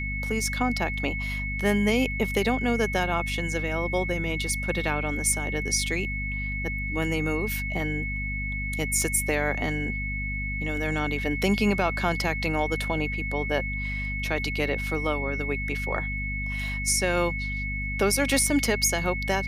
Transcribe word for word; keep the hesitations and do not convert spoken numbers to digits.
please contact me. Then they, if they don't know that that option's available, they may just put it out on the side of the street when they move, and it sits there, and you know, they're not even thinking about contacting all the twenty people that tried to get it for lower the week before. So those are just some tips. I hope that